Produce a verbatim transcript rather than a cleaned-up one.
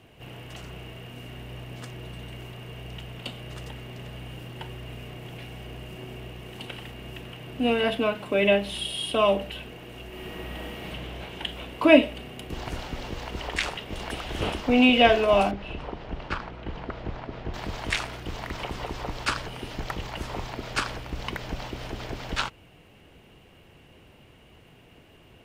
No, that's not clay, that's salt. Clay! We need that lot.